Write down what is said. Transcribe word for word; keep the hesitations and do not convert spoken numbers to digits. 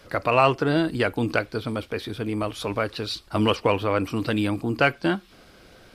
cap a l'altre, hi ha contactes amb espècies animals salvatges amb les quals abans no teníem contacte,